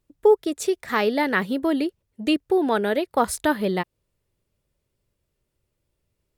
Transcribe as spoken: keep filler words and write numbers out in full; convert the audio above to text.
ଦୀପୁ କିଛି ଖାଇଲା ନାହିଁ ବୋଲି ଦୀପୁ ମନରେ କଷ୍ଟ ହେଲା ।